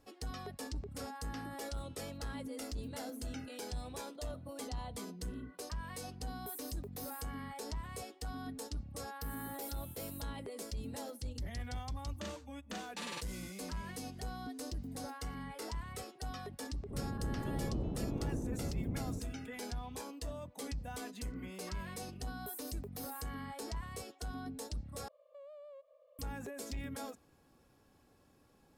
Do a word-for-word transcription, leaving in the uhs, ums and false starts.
Not to cry. Não tem mais esse melzinho, quem não mandou cuidar de mim. I got to cry, I got to cry. Não tem mais esse melzinho, quem não mandou cuidar de mim. I got to cry, I got to cry. Não tem mais esse melzinho, quem não mandou cuidar de mim. I got to cry, I got to cry. Mas esse melzinho